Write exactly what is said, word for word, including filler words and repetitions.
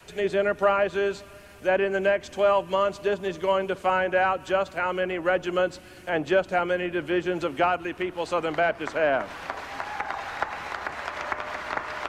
Disney's enterprises that in the next twelve months, Disney's going to find out just how many regiments and just how many divisions of godly people Southern Baptists have.